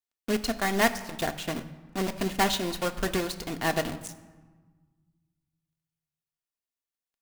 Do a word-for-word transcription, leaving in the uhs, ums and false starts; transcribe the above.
We took our next objection, and the confessions were produced in evidence.